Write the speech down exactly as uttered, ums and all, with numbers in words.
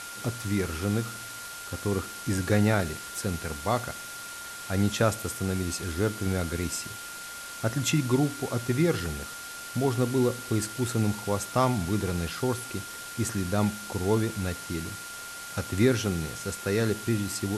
отверженных, которых изгоняли в центр бака, они часто становились жертвами агрессии. Отличить группу отверженных можно было по искусанным хвостам, выдранной шерстке и следам крови на теле. Отверженные состояли прежде всего